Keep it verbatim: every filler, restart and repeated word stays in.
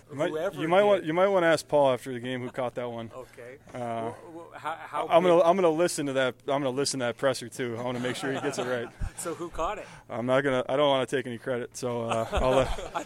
You might, you might want you might want to ask Paul after the game who caught that one. Okay. Uh, well, well, how, how I'm gonna I'm gonna listen to that. I'm gonna listen to that presser too. I want to make sure he gets it right. So who caught it? I'm not gonna. I don't want to take any credit. So uh, I'll let.